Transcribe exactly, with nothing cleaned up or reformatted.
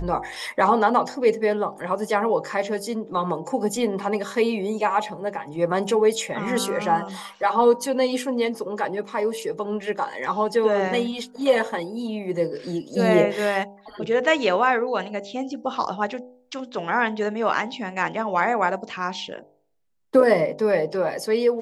段，然后南岛特别特别冷，然后再加上我开车进往蒙库克进，它那个黑云压城的感觉，完周围全是雪山，啊、然后就那一瞬间总感觉怕有雪崩之感，然后就那一夜很抑郁的一一夜。对对，我觉得在野外如果那个天气不好的话，就就总让人觉得没有安全感，这样玩也玩的不踏实。对对对，所以